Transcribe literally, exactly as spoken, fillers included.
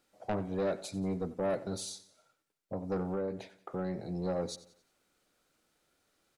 pointed out to me the brightness of the red, green and yellow